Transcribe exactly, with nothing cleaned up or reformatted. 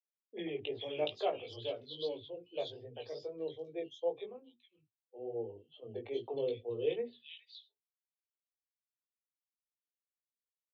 eh, que son las cartas. O sea, no son, las sesenta cartas no son de Pokémon, o son de qué, como de poderes.